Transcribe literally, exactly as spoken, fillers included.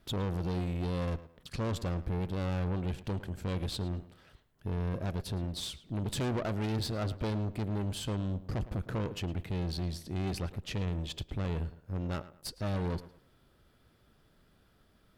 So over the uh, close down period, uh, I wonder if Duncan Ferguson, uh, Everton's number two, whatever he is, has been giving him some proper coaching, because he's, he is like a changed player, and that aerial